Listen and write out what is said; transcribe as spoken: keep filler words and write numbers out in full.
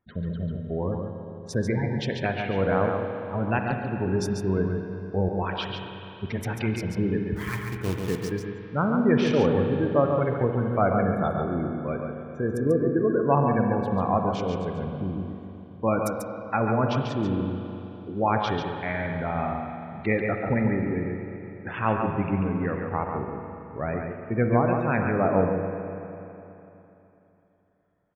twenty twenty-four. So if you haven't checked that show out, I would like you to go listen to it or watch it, because I gave some really practical tips. It's not only a short, it's about twenty-four, twenty-five minutes, I believe, but so it's, a little, it's a little bit longer than most of my other shows are going to be. But I want you to watch it and uh, get acquainted with how to begin your year properly, right? Because a lot of times you're like, oh,